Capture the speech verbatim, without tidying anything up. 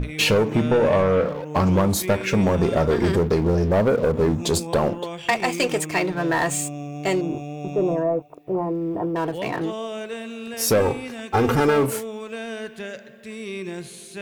show people are on one spectrum or the other. Mm-hmm. Either they really love it or they just don't. I, I think it's kind of a mess and generic, and I'm not a fan. So I'm kind of